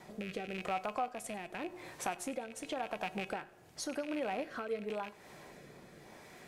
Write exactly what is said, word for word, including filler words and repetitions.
menjamin protokol kesehatan saat sidang secara tatap muka. Sugeng menilai hal yang dilakukan